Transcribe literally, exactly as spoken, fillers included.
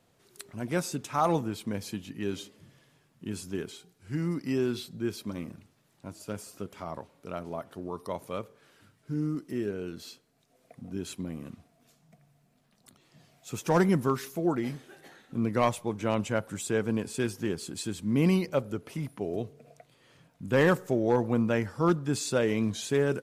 And I guess the title of this message is, is this: Who is this man? That's, that's the title that I'd like to work off of. Who is this man? So starting in verse forty in the Gospel of John chapter seven, it says this. It says, "Many of the people, therefore, when they heard this saying, said